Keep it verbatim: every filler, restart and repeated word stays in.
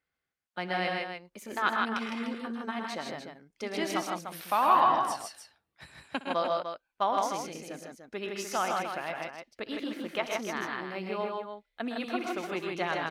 I know. Isn't that, I mean, can you imagine doing just something fart? Well, farting is a big side effect, but even forgetting that, you know, you're, I mean, you probably feel really down